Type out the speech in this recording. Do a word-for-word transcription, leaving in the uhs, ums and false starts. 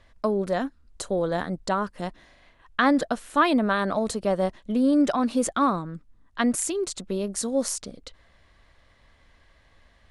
older, taller and darker, and a finer man altogether, leaned on his arm, and seemed to be exhausted.